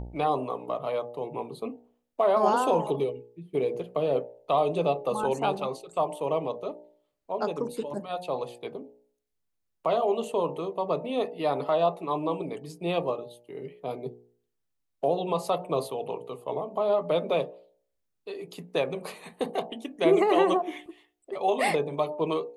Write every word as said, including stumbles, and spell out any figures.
Ne anlam var hayatta olmamızın? Bayağı onu Wow. sorguluyorum bir süredir. Bayağı daha önce de hatta sormaya Maşallah. çalıştı. Tam soramadı. Oğlum dedim Akıl bir küpü. sormaya çalış dedim. Bayağı onu sordu. Baba niye yani hayatın anlamı ne? Biz niye varız diyor. Yani olmasak nasıl olurdu falan. Bayağı ben de e, kitlendim. Kitlendim kaldım. E, oğlum dedim bak bunu